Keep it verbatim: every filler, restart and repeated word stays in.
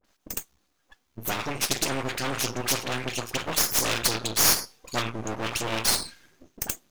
Warum trägt die amerikanische Botschaft eigentlich auf der Ostseite des Brandenburger Tors?